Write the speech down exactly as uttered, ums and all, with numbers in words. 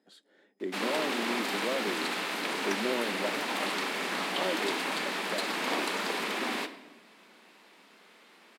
ignoring the needs of others, ignoring the how others affect us.